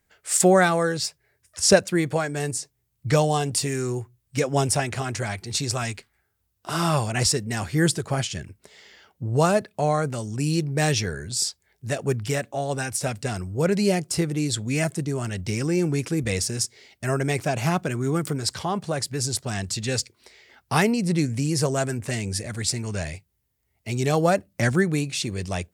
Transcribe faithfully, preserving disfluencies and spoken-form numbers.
four hours, set three appointments, go on to get one signed contract. And she's like, oh, and I said, now here's the question. What are the lead measures that would get all that stuff done? What are the activities we have to do on a daily and weekly basis in order to make that happen? And we went from this complex business plan to just, I need to do these eleven things every single day. And you know what? Every week she would like